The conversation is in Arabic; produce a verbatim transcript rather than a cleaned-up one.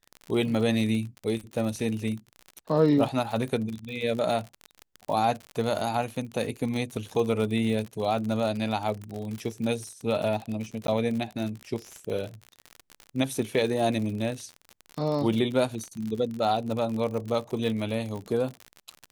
وايه المباني دي وايه التماثيل دي. ايوه. رحنا الحديقة الدولية بقى، وقعدت بقى عارف انت ايه كمية الخضرة ديت، وقعدنا بقى نلعب ونشوف ناس بقى احنا مش متعودين ان احنا نشوف آه، نفس الفئة دي يعني من الناس. اه. والليل بقى في السندباد بقى قعدنا بقى نجرب بقى كل الملاهي وكده.